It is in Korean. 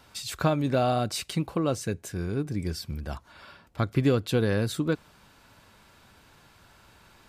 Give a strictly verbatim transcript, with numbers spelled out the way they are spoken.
축하합니다. 치킨 콜라 세트 드리겠습니다. 박피디 어쩌래 수백